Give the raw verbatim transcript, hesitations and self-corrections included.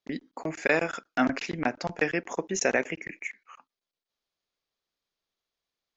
lui confère un climat tempéré propice à l'agriculture.